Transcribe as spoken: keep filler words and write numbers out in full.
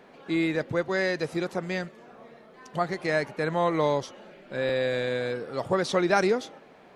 Y después, pues, deciros también, Juanje, que, que tenemos los, eh, los jueves solidarios,